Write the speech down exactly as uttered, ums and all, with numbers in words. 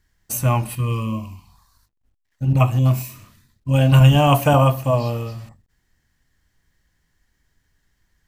C'est un peu... Elle n'a rien. Ouais, elle n'a rien à faire à part... euh,